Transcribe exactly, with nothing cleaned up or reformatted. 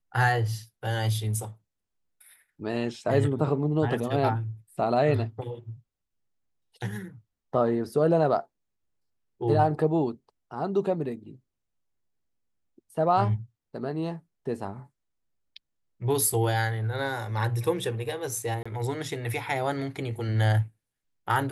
عاش ثمانية وعشرين صح. ماشي، عايز انت تاخد مني نقطة عرفت كمان. العب. بس على عينك. طيب سؤال انا بقى. قول. العنكبوت عنده كام رجل؟ سبعة، مم. تمانية، تسعة؟ بص، هو يعني ان انا ما عدتهمش قبل كده، بس يعني ما اظنش ان في حيوان ممكن يكون آه، عنده